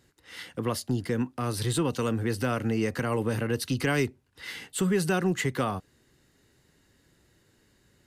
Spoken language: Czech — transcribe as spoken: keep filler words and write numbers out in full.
Vlastníkem a zřizovatelem hvězdárny je Královéhradecký kraj. Co hvězdárnu čeká?